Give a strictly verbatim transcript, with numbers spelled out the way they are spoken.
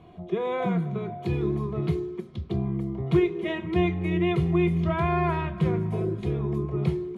Just the two of us. We can make it if we try. Just the two of us.